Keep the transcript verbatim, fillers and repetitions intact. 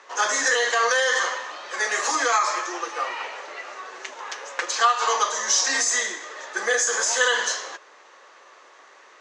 Dat iedereen kan leven. En in een goede huis bedoel ik dan. Het gaat erom dat de justitie de mensen beschermt.